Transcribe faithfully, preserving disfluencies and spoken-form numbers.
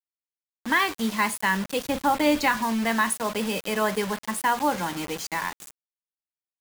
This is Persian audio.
مردی هستم که کتاب جهان به مثابه اراده و تصور را نوشته است.